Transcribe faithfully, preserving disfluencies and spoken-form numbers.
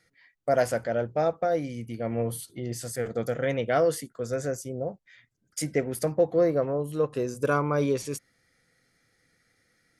para sacar al Papa y, digamos, y sacerdotes renegados y cosas así, ¿no? Si te gusta un poco, digamos, lo que es drama y ese